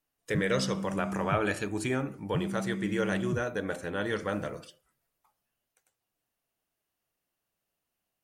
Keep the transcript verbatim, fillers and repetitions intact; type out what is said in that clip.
Temeroso por la probable ejecución, Bonifacio pidió la ayuda de mercenarios vándalos.